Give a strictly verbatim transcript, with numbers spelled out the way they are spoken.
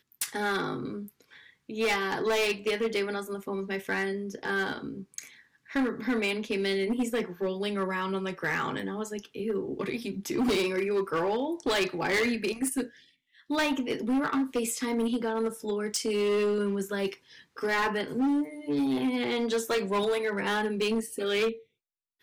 Um, yeah, like, the other day when I was on the phone with my friend, um, her, her man came in, and he's, like, rolling around on the ground, and I was like, ew, what are you doing? Are you a girl? Like, why are you being so... Like, we were on FaceTime, and he got on the floor, too, and was, like, grabbing, and just, like, rolling around and being silly.